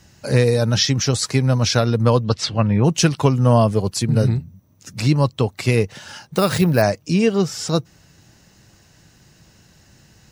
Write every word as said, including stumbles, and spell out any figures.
אנשים שעוסקים למשל מאוד בצורניות של קולנוע, ורוצים mm-hmm. להדגים אותו כדרכים להעיר סרט,